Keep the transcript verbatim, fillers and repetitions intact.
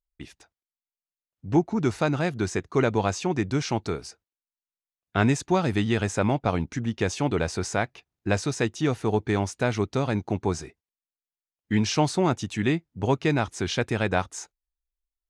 Swift. Beaucoup de fans rêvent de cette collaboration des deux chanteuses. Un espoir éveillé récemment par une publication de la S O S A C, la Society of European Stage Author and Composer. Une chanson intitulée « Broken Hearts Shattered Hearts »